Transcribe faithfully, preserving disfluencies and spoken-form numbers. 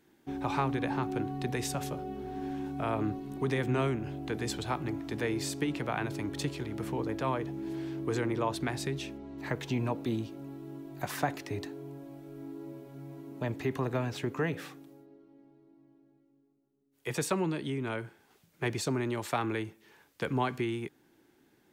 How, how did it happen? Did they suffer? Um, would they have known that this was happening? Did they speak about anything particularly before they died? Was there any last message? How could you not be affected when people are going through grief? If there's someone that you know, maybe someone in your family, that might be